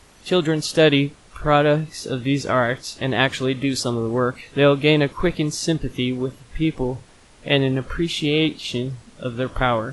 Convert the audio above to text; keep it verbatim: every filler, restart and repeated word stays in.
children study products of these arts and actually do some of the work, they'll gain a quickened sympathy with the people and an appreciation of their power.